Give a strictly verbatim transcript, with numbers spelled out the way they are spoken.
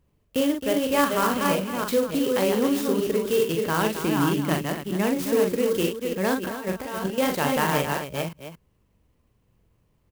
इन प्रत्याहार है जो कि अयोन सूत्र के इकार से लेकर नण सूत्र के ण तक लिया जाता है।